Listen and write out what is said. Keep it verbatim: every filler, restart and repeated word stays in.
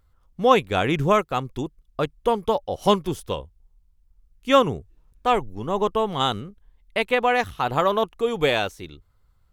মই গাড়ী ধোৱাৰ কামটোত অত্যন্ত অসন্তুষ্ট কিয়নো তাৰ গুণগত মান একেবাৰে সাধাৰণতকৈও বেয়া আছিল।